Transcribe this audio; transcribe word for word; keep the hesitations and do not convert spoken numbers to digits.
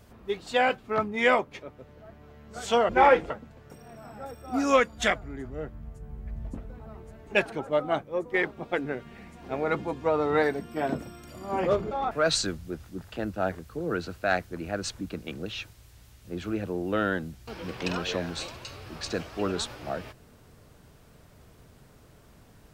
Big shot from New York. Sir, knife. You are chop liver. Let's go, partner. Okay, partner. I'm going to put Brother Ray to camp. Right. Impressive with, with Ken Takakura is the fact that he had to speak in English. He's really had to learn English almost to the extent for this part.